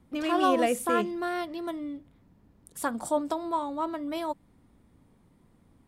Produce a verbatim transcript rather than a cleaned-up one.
นี่ไม่มีเลยสิสั้นมากนี่มันสังคมต้องมองว่ามันไม่